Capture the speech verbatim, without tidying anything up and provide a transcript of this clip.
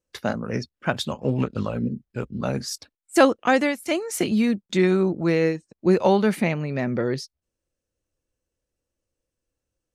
families, perhaps not all at the moment, but most. So are there things that you do with with older family members